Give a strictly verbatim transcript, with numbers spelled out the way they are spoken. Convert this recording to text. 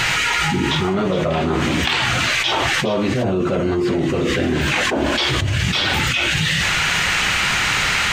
हमें बताना, तो अब इसे हल करना शुरू करते हैं।